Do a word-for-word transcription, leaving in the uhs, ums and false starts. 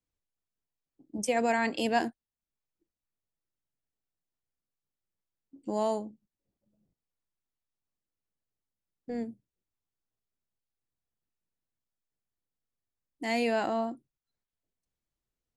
دي عبارة عن ايه بقى؟ واو. مم. ايوه اه.